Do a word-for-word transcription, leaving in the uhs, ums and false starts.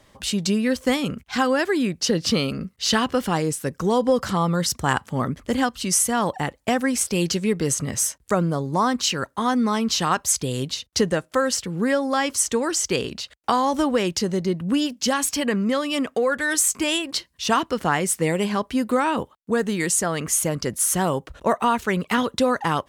You do your thing, however you cha-ching. Shopify is the global commerce platform that helps you sell at every stage of your business. From the launch your online shop stage to the first real-life store stage, all the way to the did we just hit a million orders stage. Shopify's there to help you grow. Whether you're selling scented soap or offering outdoor outfits